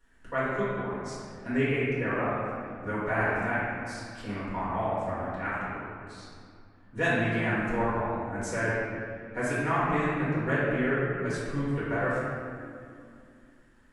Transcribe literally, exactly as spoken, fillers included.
by the cook boys, and they ate thereof, though bad effects came upon all from it afterwards. Then began Thorhall, and said, Has it not been that the red beer has proved a better